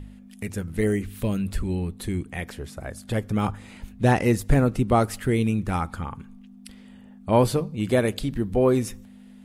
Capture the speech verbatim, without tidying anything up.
It's a very fun tool to exercise. Check them out. That is penalty box training dot com. Also, you got to keep your boys